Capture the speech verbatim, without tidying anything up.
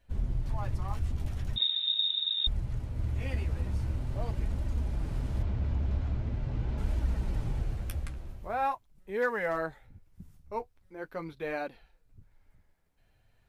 Lights off. Anyways, okay. Well, here we are. Oh, there comes Dad.